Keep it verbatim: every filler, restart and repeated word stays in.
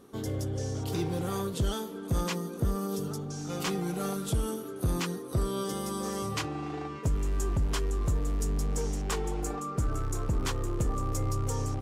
Keep it on jump, uh, uh, keep it on jump, uh, uh.